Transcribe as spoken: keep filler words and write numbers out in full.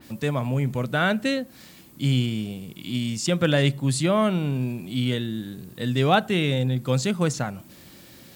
Son temas muy importantes y, y siempre la discusión y el, el debate en el Consejo es sano.